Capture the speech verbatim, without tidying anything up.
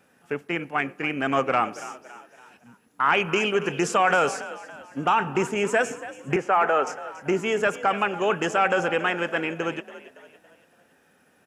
fifteen point three nanograms. I deal with disorders, not diseases, disorders. Diseases come and go, disorders remain with an individual.